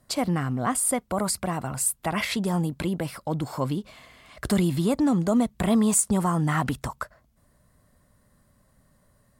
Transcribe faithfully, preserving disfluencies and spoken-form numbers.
večernám Lasse porozprával strašidelný príbeh o duchovi, ktorý v jednom dome premiestňoval nábytok.